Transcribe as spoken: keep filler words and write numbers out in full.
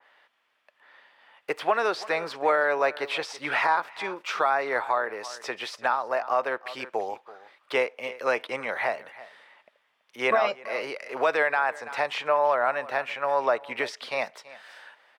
it's one of those things where, like, it's just, you have to try your hardest to just not let other people get in, like, in your head. You know, right. Whether or not it's intentional or unintentional, like, you just can't.